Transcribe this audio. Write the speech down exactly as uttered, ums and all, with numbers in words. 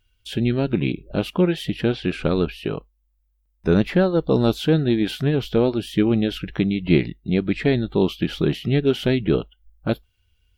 Не могли, а скорость сейчас решала все. До начала полноценной весны оставалось всего несколько недель, необычайно толстый слой снега сойдет,